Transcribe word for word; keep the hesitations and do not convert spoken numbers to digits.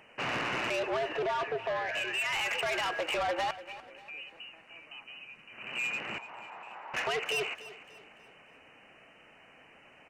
Whiskey Delta for India, X-ray Delta, Q R Z. Whiskey.